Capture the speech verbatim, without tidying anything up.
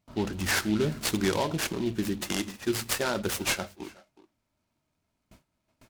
wurde die Schule zur Georgischen Universität für Sozialwissenschaften.